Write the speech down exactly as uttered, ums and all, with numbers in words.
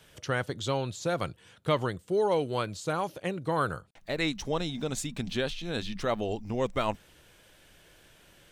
Traffic Zone seven, covering four oh one South and Garner. At eight twenty, you're going to see congestion as you travel northbound.